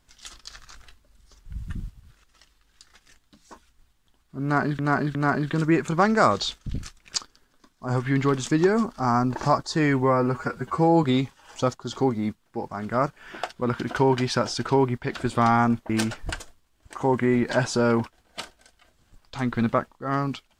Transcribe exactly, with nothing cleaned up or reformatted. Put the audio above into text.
And that is, that is, that is going to be it for the Vanguards. I hope you enjoyed this video, and part two where I look at the Corgi stuff, because Corgi bought Vanguard. We'll look at the Corgi, so that's the Corgi pick for his van, the Corgi S O tanker in the background.